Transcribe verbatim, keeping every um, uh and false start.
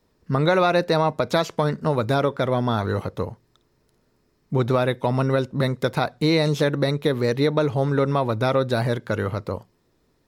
મંગળવારે તેમાં પચાસ પોઈન્ટનો વધારો કરવામાં આવ્યો હતો. બુધવારે કોમનવેલ્થ બેંક તથા એ એન ઝેડ બેંકે વેરિયેબલ હોમ લોનમાં વધારો જાહેર કર્યો હતો.